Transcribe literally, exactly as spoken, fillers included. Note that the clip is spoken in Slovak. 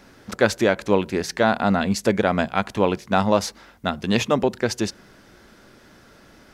Podcasty Aktuality bodka es ká a na Instagrame Aktuality na hlas. Na dnešnom podcaste